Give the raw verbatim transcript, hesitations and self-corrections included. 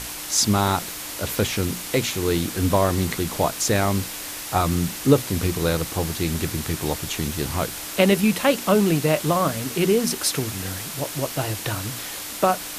smart, efficient, actually environmentally quite sound, um, lifting people out of poverty and giving people opportunity and hope. And if you take only that line, it is extraordinary what, what they have done. But